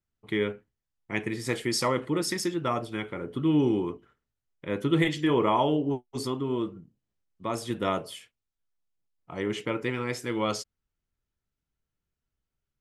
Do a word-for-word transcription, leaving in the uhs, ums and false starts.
Porque a inteligência artificial é pura ciência de dados, né, cara? É tudo, é tudo rede neural usando base de dados. Aí eu espero terminar esse negócio.